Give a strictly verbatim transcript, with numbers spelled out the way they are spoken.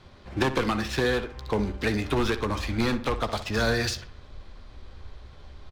de permanecer con plenitud de conocimiento, capacidades